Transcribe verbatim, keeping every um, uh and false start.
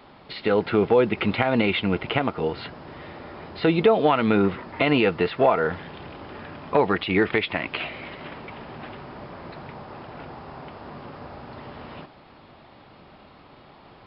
still to avoid the contamination with the chemicals. So you don't want to move any of this water over to your fish tank.